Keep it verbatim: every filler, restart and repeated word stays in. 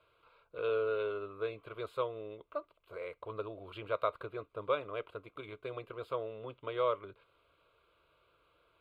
uh, da intervenção, pronto, é quando o regime já está decadente também, não é? Portanto, tem uma intervenção muito maior